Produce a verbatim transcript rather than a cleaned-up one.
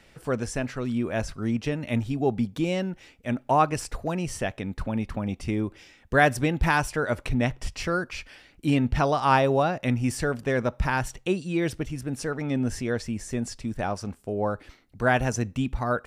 for the Central U S region, and he will begin on August twenty-second, twenty twenty-two. Brad's been pastor of Connect Church in Pella, Iowa, and he served there the past eight years, but he's been serving in the C R C since two thousand four. Brad has a deep heart